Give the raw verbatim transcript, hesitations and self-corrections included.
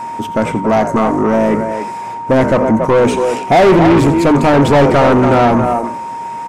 Special Black Mountain Rag. Back up and push. I even use it sometimes like on um,